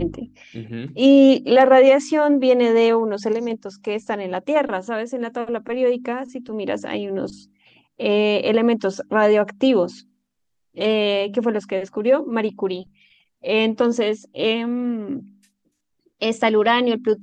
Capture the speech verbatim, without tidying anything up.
Uh-huh. Y la radiación viene de unos elementos que están en la Tierra, ¿sabes? En la tabla periódica, si tú miras, hay unos eh, elementos radioactivos, eh, que fue los que descubrió Marie Curie. Entonces, eh, está el uranio, el plutonio,